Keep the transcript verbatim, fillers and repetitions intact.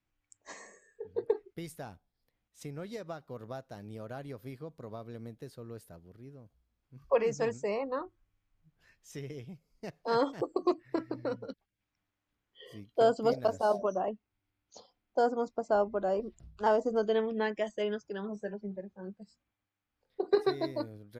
Pista. Si no lleva corbata ni horario fijo, probablemente solo está aburrido. Por eso el C, ¿no? Sí. Ah. Sí, todos hemos pasado por ahí. Todos hemos pasado por ahí. A veces no tenemos nada que hacer y nos queremos hacer los interesantes. Sí,